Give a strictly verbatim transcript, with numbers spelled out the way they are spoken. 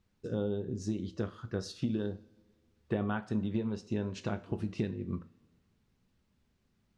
äh, sehe ich doch, dass viele der Märkte, in die wir investieren, stark profitieren eben.